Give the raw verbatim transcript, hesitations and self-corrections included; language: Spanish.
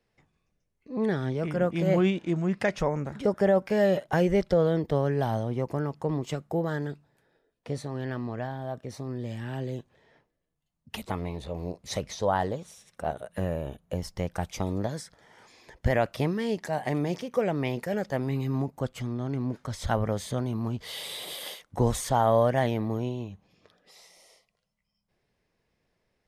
No, yo y, creo y que... Muy, y muy cachonda. Yo creo que hay de todo en todos lados. Yo conozco muchas cubanas que son enamoradas, que son leales, que también son sexuales, eh, este, cachondas. Pero aquí en México, en México la mexicana también es muy cachondona y muy sabrosona y muy gozadora y muy...